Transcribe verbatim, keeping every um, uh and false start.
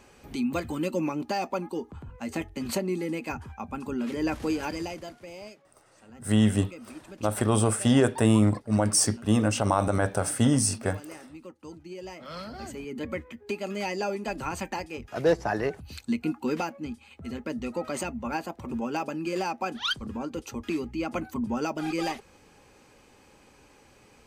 Team work होने को मांगता है अपन को, ऐसा टेंशन नहीं लेने का, अपन को लगेला कोई आ रहा इधर पे। Vive. Na filosofia tem uma disciplina chamada metafísica. अबे साले, लेकिन कोई बात नहीं, इधर पे देखो कैसा बड़ा सा फुटबॉला बन गया अपन। फुटबॉल तो छोटी होती है, अपन फुटबॉला बन गया।